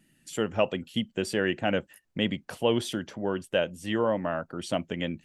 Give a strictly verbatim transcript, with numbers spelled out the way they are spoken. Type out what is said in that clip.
sort of helping keep this area kind of maybe closer towards that zero mark or something. And